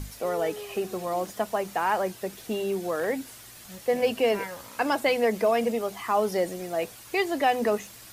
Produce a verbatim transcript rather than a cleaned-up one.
or like hate the world, stuff like that, like the key words, okay. then they could, I'm not saying they're going to people's houses and be like, here's a gun, go sh-